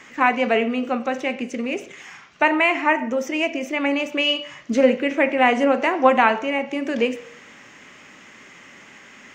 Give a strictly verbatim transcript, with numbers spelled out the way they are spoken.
खाद या vermi compost या किचन वेस्ट, पर मैं हर दूसरे या तीसरे महीने इसमें जो लिक्विड फर्टिलाइज़र होता है वो डालती रहती हूँ। तो देख